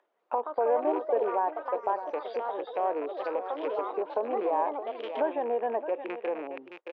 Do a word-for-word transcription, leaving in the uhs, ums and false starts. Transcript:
Els pagaments derivats de pactes successoris de l'explotació familiar no generen aquest increment.